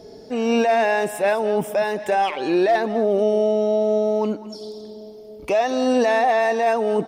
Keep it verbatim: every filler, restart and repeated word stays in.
كلا سوف تعلمون كلا لو